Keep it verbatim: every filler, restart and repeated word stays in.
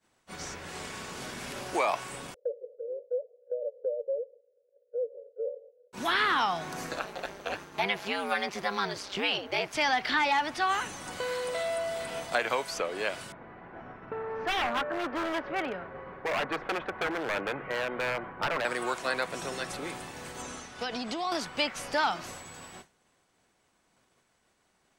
Well. Wow! And if you run into them on the street, they'd say like, hi, Avatar? I'd hope so, yeah. So, how come you're doing this video? Well, I just finished a film in London, and um, I don't have any work lined up until next week. But you do all this big stuff.